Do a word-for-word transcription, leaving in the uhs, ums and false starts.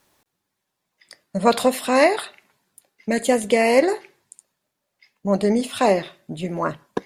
Votre frère ? Mathias Gaël ? Mon demi-frère, du moins.